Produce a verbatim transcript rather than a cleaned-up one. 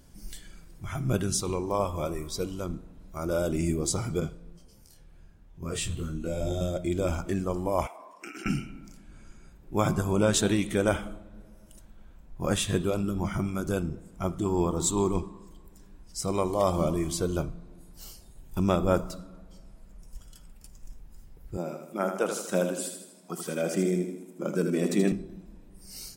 محمد صلى الله عليه وسلم وعلى آله وصحبه وأشهد أن لا إله إلا الله وحده لا شريك له وأشهد أن محمدا عبده ورسوله صلى الله عليه وسلم. أما بعد، فمع الدرس الثالث والثلاثين بعد المئتين